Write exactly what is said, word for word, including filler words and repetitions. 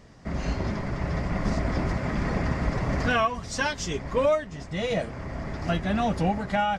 No, it's actually a gorgeous day out. Like, I know it's overcast.